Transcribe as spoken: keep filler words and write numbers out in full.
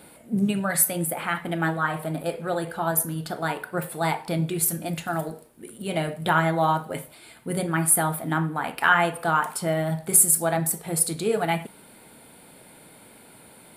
numerous things that happened in my life, and it really caused me to like reflect and do some internal, you know, dialogue with within myself. And I'm like, I've got to, this is what I'm supposed to do. And I